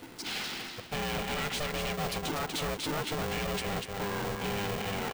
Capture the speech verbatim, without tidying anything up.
I'm actually able to talk to a judge on the